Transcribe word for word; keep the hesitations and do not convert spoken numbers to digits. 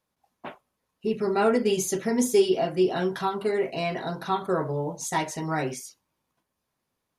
He promoted the supremacy of the unconquered and unconquerable Saxon race.